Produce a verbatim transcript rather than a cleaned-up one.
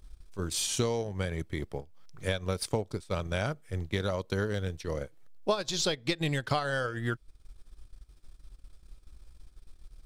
for so many people. And let's focus on that and get out there and enjoy it. Well, it's just like getting in your car or your